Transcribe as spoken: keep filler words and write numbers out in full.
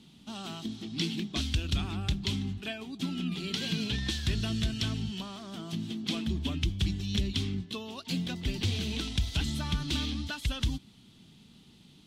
මිහි බතරාගොත් රැවුදුම් හෙලේ දෙදන නම්මා වඳු වඳු පිදිය යුත්තෝ එක පෙරේ රසානන් දසරු